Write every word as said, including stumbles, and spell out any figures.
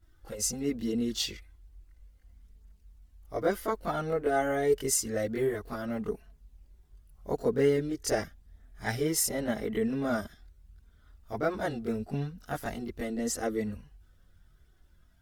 kwansine bie n'echi. Obefa kwan no do ara ekesi Liberia kwan no do. Okobeye mita ahese na edonum a. Obeman benkum afa Independence Avenue.